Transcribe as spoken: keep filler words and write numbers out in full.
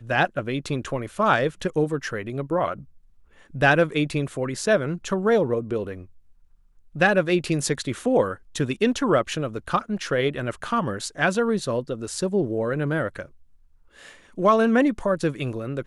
that of eighteen twenty-five to overtrading abroad, that of eighteen forty-seven to railroad building, that of eighteen sixty-four to the interruption of the cotton trade and of commerce as a result of the Civil War in America. While in many parts of England the